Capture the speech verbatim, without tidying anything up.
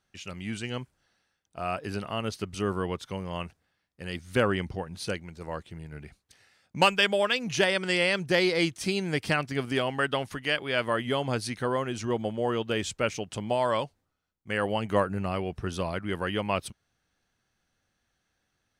I'm using them, uh, is an honest observer of what's going on in a very important segment of our community. Monday morning, J M in the A M, day eighteen in the counting of the Omer. Don't forget, we have our Yom HaZikaron Israel Memorial Day special tomorrow. Mayor Weingarten and I will preside. We have our Yom Ha'atzmaut